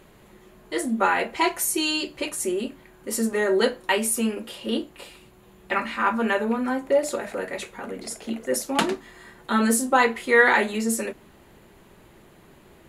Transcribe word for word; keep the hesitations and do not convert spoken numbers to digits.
This is by Pexi Pixie. This is their lip icing cake. I don't have another one like this, so I feel like I should probably just keep this one. Um, this is by Pure. I use this in a